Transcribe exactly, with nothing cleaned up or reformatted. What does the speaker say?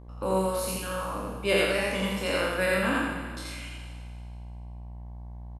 o si no pierdes tienes que devolver una.